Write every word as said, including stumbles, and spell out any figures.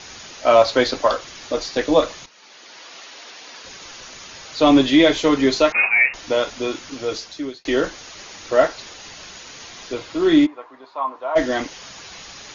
uh, space apart. Let's take a look. So on the G, I showed you a second that the this two is here, correct? The three, like we just saw in the diagram,